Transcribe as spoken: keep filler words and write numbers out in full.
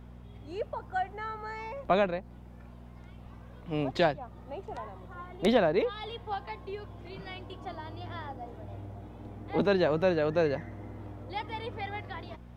ये पकड़ना मैं पकड़ रहे हम्म चल नहीं चलाना मुझे नहीं चला रही खाली पॉकेट ड्यूक तीन सौ नब्बे चलाने आ गई उतर जा उतर जा उतर जा ले तेरी फेवरेट गाड़ी